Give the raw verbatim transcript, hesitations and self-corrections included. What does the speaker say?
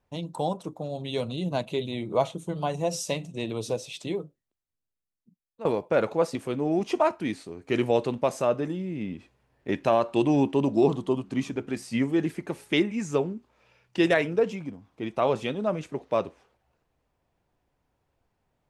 Encontro com o Mjolnir, naquele. Eu acho que o filme mais recente dele, você assistiu? Não, pera, como assim? Foi no Ultimato isso. Que ele volta no passado, ele. Ele tá todo, todo gordo, todo triste, depressivo, e ele fica felizão que ele ainda é digno. Que ele tava genuinamente preocupado.